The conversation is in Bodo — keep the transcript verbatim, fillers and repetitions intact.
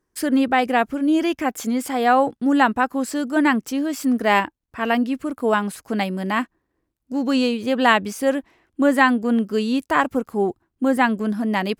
सोरनि बायग्राफोरनि रैखाथिनि सायाव मुलाम्फाखौसो गोनांथि होसिनग्रा फालांगिफोरखौ आं सुखुनाय मोना, गुबैयै जेब्ला बिसोर मोजां गुन गैयै तारफोरखौ मोजां गुन होन्नानै